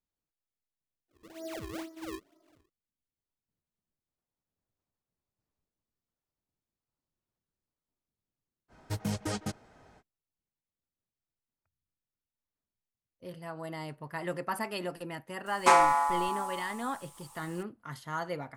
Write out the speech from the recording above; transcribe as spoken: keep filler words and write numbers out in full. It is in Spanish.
Es la buena época. Lo que pasa que lo que me aterra del pleno verano es que están allá de vacaciones.